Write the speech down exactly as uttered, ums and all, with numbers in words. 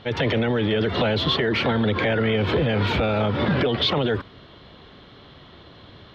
I think a number of the other classes here at Schlarman Academy have, have uh, built some of their